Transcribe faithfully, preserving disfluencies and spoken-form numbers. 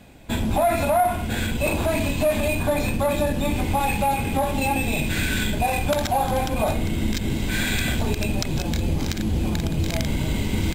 Close it up. Increase the temperature, increase the pressure, neutral plane starts to drop the energy. And that's built quite rapidly. What do you think?